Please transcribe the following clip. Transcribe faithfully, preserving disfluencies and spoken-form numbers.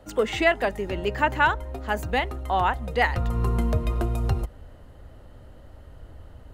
को शेयर करते हुए लिखा था हस्बैंड और डैड।